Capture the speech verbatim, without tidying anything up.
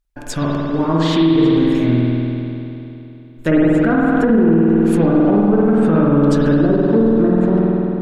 Talked while she was with him. They discussed the need for an onward referral to the local mental